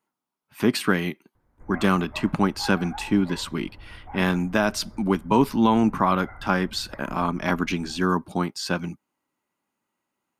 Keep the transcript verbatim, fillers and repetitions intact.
Fixed rate, we're down to two point seven two this week, and that's with both loan product types um, averaging zero point seven